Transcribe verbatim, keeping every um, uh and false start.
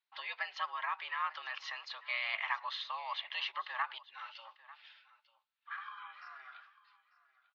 Io pensavo rapinato nel senso che era costoso, tu dici proprio rapinato.